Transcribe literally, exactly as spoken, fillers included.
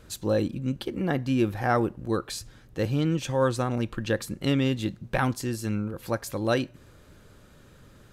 display, you can get an idea of how it works. The hinge horizontally projects an image, it bounces and reflects the light.